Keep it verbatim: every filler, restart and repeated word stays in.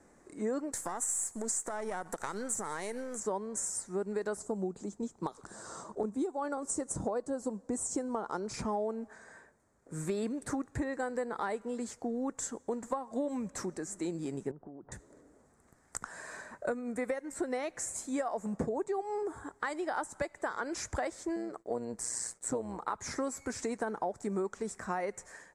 irgendwas muss da ja dran sein, sonst würden wir das vermutlich nicht machen. Und wir wollen uns jetzt heute so ein bisschen mal anschauen, wem tut Pilgern denn eigentlich gut und warum tut es denjenigen gut. Wir werden zunächst hier auf dem Podium einige Aspekte ansprechen und zum Abschluss besteht dann auch die Möglichkeit,